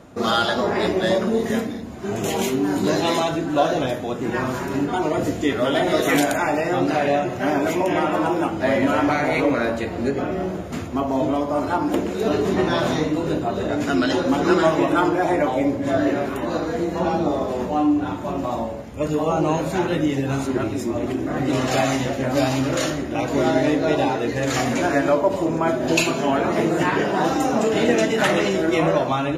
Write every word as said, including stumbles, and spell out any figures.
มาแล้วก็เปลี่ยนแปลงทุกอย่างเลยเอามาร้อยเท่าไหร่ปกติตั้งร้อยสิบเจ็ดร้อยแล้วทำได้แล้วทำได้แล้วแล้วลงมาน้ำหนักแต่มาบางเองมาเจ็ดนิดมาบอกเราตอนค่ำท่านมาเนี่ยมันเราค่ำแล้วให้เรากินก็ถือว่าน้องสู้ได้ดีเลยนะสู้ดีสู้ดีจริงใจหลายคนไม่ไปด่าเลยแค่คำแต่เราก็คุมมาคุมมาถอยแล้วนี่ใช่ไหมที่ทำให้เกมมันออกมาเลย